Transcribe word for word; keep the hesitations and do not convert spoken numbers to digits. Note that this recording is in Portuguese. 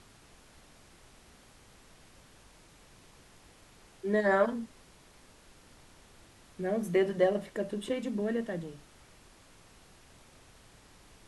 Não, não, os dedos dela ficam tudo cheio de bolha, tadinho.